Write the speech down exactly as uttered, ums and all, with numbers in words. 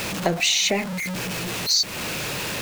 of shekels